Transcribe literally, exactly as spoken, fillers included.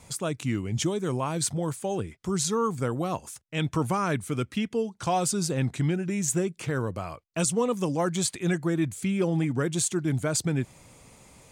like you enjoy their lives more fully, preserve their wealth, and provide for the people, causes, and communities they care about. As one of the largest integrated fee-only registered investment